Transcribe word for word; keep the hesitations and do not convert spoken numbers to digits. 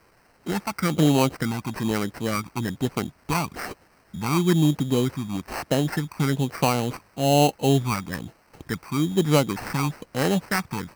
If a company wants to make a generic drug in a different dose, they would need to go through the expensive clinical trials all over again to prove the drug is safe and effective